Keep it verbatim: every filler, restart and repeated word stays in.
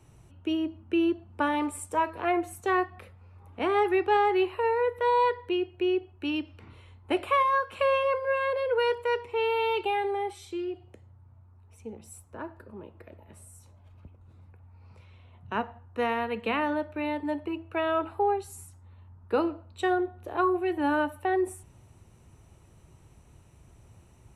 Beep, beep, I'm stuck, I'm stuck. Everybody heard that beep, beep, beep. The cow came running with the pig and the sheep. See, they're stuck? Oh my goodness. Up at a gallop ran the big brown horse. Goat jumped over the fence.